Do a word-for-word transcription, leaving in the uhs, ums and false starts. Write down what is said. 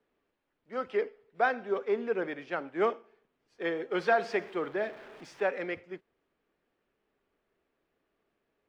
Diyor ki ben diyor elli lira vereceğim diyor. Ee, özel sektörde ister emeklilik